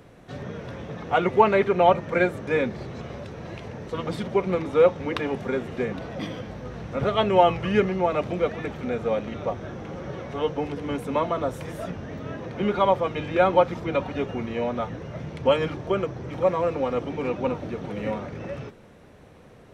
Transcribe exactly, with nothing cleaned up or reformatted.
Alikuwa anaitwa na watu president. Sababu sisi tulikuwa tumemzoea kumuita hivyo president. Nataka niwaambie mimi wanabunge hakuna kitu naweza walipa. Sababu mmesimama na sisi. Mimi kama familia yangu hata ikuwa inakuja kuniona. Wale nilikuwa nilikuwa naona ni wanabunge walikuwa wanakuja kuniona.